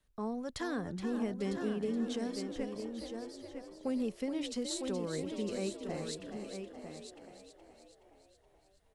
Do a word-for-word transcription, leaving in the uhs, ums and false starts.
All the time he had been eating just pickles. When he finished his story, he ate faster.